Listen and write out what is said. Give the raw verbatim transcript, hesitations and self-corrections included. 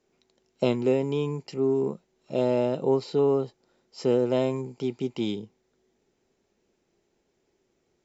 and learning through are also serendipity